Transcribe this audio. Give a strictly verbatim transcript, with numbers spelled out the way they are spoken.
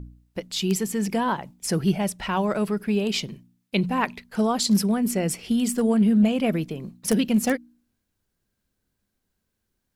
But Jesus is God, so he has power over creation. In fact, Colossians one says he's the one who made everything, so he can certainly